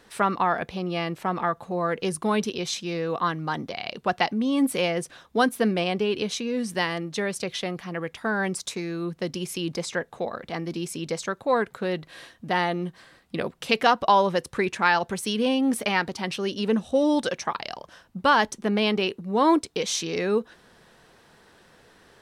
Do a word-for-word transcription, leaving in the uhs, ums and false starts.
from our opinion, from our court, is going to issue on Monday. What that means is once the mandate issues, then jurisdiction kind of returns to the D C District Court. And the D C District Court could then, you know, kick up all of its pretrial proceedings and potentially even hold a trial. But the mandate won't issue